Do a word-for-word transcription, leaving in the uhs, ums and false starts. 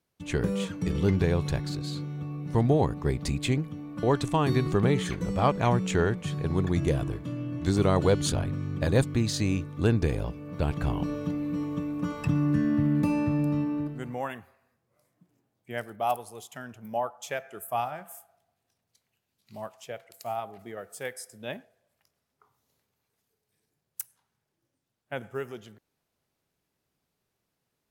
Church in Lindale, Texas. For more great teaching or to find information about our church and when we gather, visit our website at f b c lindale dot com. Good morning. If you have your Bibles, let's turn to Mark chapter five. Mark chapter five will be our text today. I had the privilege of